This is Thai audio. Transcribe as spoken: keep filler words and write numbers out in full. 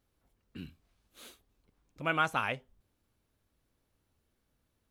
ทำไมมาสาย